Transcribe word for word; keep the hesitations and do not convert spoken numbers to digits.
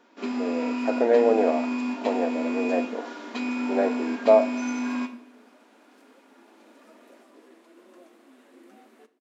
えー、ひゃくねんごにはここには誰もいないといないというか、